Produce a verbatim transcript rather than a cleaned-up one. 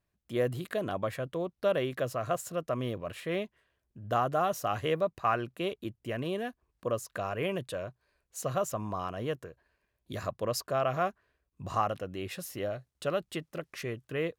त्र्यधिकनवशतोत्तरैकसहस्रतमे वर्षे दादासाहेबफाल्के इत्यनेन पुरस्कारेण च सः सम्मानयत्, यः पुरस्कारः भारतदेशस्य चलच्चित्रक्षेत्रे